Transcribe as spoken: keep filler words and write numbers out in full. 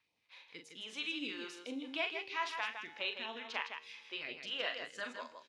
It's easy to use, and you get your cash back through PayPal or check. The idea is simple.